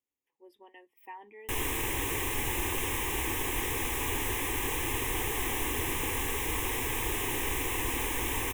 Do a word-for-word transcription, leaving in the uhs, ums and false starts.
was one of the founders.